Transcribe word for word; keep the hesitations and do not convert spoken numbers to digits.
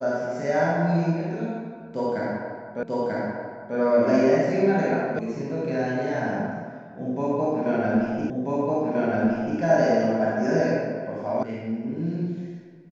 sea, si sea milímetros, tocan, tocan. Pero la idea es seguir arreglando, porque siento que daña un poco, primero la mística, un poco, primero la mística de los partidos de, por favor. Eh,